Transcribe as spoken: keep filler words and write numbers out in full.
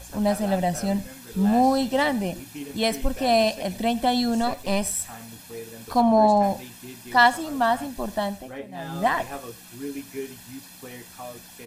una celebración muy grande, y es porque el treinta y uno es como casi más importante que Navidad.